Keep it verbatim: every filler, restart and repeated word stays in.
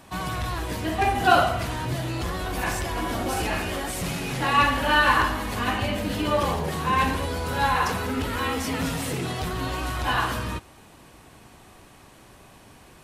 Dekat bro. Ya. Sandra, Adityo, Anugrah, Anjing, Kita.